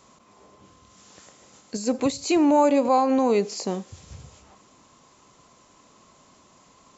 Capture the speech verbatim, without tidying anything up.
запусти море волнуется